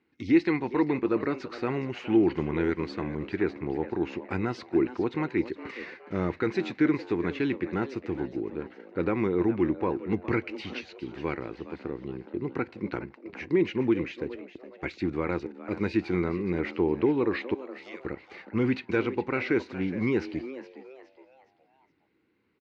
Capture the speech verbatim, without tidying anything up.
Если мы попробуем подобраться к самому сложному, наверное, самому интересному вопросу, а насколько? Вот смотрите, в конце четырнадцатого, в начале пятнадцатого года, когда мы, рубль упал, ну, практически в два раза по сравнению, ну, практически, ну, там, чуть меньше, но будем считать, почти в два раза, относительно что доллара, что евро. Но ведь даже по прошествии нескольких